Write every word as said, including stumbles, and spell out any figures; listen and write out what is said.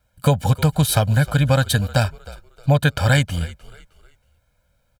ଏକ ଭୂତକୁ ସାମ୍ନା କରିବାର ଚିନ୍ତା ମୋତେ ଥରାଇ ଦିଏ।